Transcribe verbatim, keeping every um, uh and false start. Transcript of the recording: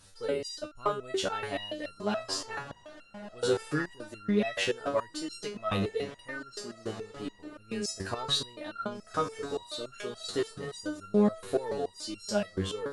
place upon which I had at last happened was a fruit of the reaction of artistic-minded and carelessly living people against the costly and uncomfortable social stiffness of the more formal seaside resort.